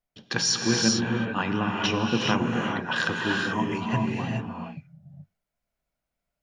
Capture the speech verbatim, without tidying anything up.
Dysgwyr yna ailadrodd y frawddeg a chyflwyno eu henwau.